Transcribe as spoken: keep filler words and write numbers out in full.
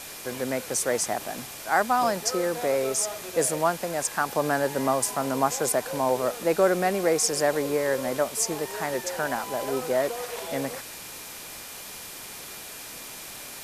to make this race happen. Our volunteer base is the one thing that's complimented the most from the mushers that come over. They go to many races every year and they don't see the kind of turnout that we get in the